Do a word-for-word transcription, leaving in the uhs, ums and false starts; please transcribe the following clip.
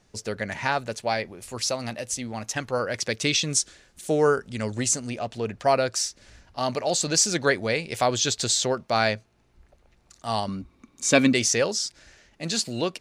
they're going to have. That's why if we're selling on Etsy, we want to temper our expectations for, you know, recently uploaded products. Um, but also this is a great way if I was just to sort by um, seven day sales and just look